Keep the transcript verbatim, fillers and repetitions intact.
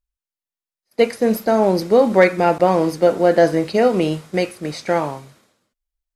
Sticks and stones will break my bones, but what doesn't kill me makes me strong.